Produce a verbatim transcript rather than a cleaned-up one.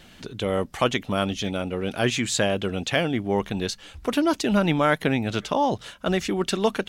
They're project managing and, are in, as you said, they're internally working this, but they're not doing any marketing it at all. And if you were to look at